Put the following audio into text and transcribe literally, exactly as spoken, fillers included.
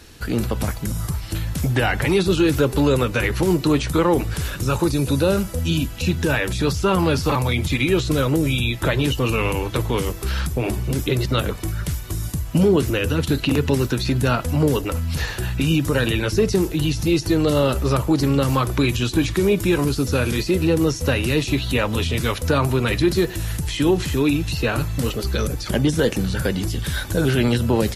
инфопартнера. Да, конечно же, это планет айфон точка ру. Заходим туда и читаем все самое-самое интересное. Ну и, конечно же, такое, ну, я не знаю, модное, да, все-таки Apple это всегда модно. И параллельно с этим, естественно, заходим на мак пейджес точка ми, первую социальную сеть для настоящих яблочников. Там вы найдете все, все и вся, можно сказать. Обязательно заходите. Также не забывайте